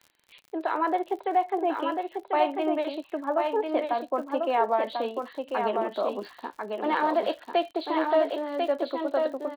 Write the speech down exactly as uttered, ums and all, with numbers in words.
কিন্তু আমাদের ক্ষেত্রে দেখা যায় কি আমাদের ক্ষেত্রে কয়েকদিন বেশ একটু ভালো চলছে, তারপর থেকে আবার সেই আগের মতো অবস্থা। মানে আমাদের এক্সপেকটেশনটা যতটুকু ততটুকু